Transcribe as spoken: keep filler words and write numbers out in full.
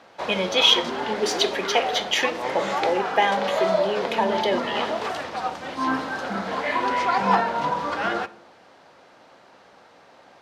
In addition, he was to protect a troop convoy bound for New Caledonia.